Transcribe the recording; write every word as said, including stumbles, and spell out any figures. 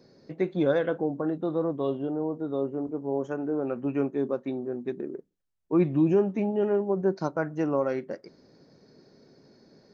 এতে কি হয়, একটা কোম্পানি তো ধরো দশ জনের মধ্যে দশ জনকে প্রমোশন দেবে না, দুজনকে বা তিনজনকে দেবে। ওই দুজন তিনজনের মধ্যে থাকার যে লড়াইটা,